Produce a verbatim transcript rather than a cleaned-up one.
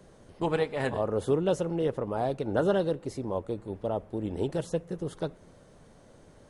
वो फिर एक अहद है। और रसूलुल्लाह सल्लल्लाहु अलैहि वसल्लम ने यह फरमाया कि नज़र अगर किसी मौके के ऊपर आप पूरी नहीं कर सकते तो उसका